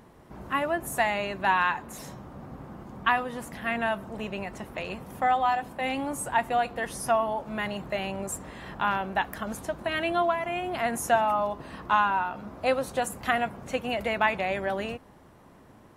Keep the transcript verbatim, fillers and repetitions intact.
I would say that I was just kind of leaving it to faith for a lot of things. I feel like there's so many things um, that comes to planning a wedding, and so um, it was just kind of taking it day by day, really.